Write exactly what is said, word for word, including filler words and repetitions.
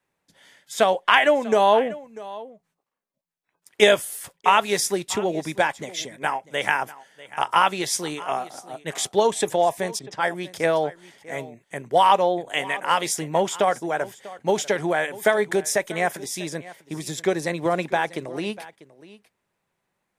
So I don't so know. I don't know. If, obviously, Tua will be back next year. Now, they have, uh, obviously, uh, an explosive offense in Tyreek Hill and, and Waddle, and then, obviously, Mostert, who had a Mostert, who had a very good second half of the season. He was as good as any running back in the league.